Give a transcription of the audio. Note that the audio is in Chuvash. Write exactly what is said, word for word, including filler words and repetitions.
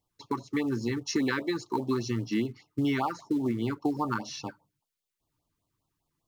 спортсменсем Челябинск облаҫӗнчи НИАС хулине пулханаҫҫӗ.